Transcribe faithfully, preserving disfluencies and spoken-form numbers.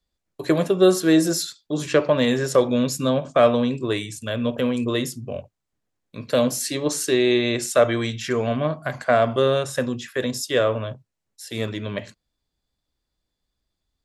Porque muitas das vezes os japoneses, alguns não falam inglês, né? Não tem um inglês bom. Então, se você sabe o idioma, acaba sendo um diferencial, né? Sim, ali no mercado.